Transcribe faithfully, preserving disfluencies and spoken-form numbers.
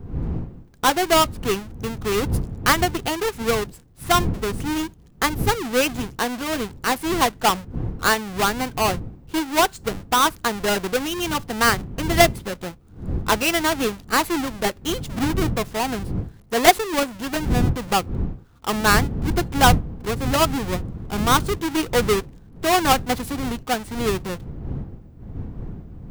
Other dogs came in crates, and at the end of ropes, some busily and some raging and roaring as he had come, and one and all, he watched them pass under the dominion of the man in the red sweater. Again and again, as he looked at each brutal performance, the lesson was driven home to Buck. A man with a club was a lawgiver, a master to be obeyed, though not necessarily conciliated.